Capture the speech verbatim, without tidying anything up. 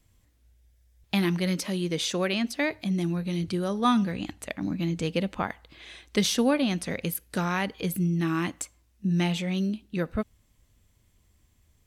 And I'm going to tell you the short answer, and then we're going to do a longer answer, and we're going to dig it apart. The short answer is God is not measuring your performance.